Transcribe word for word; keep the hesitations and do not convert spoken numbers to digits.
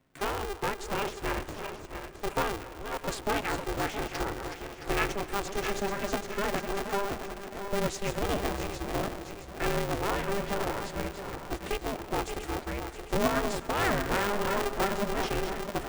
backslash slash define the sprite out the version chart. The natural constitution is subscribed to the code. We receive many things more, and we rely on the killer aspect of people watching Trump who are inspired by our parts of mission of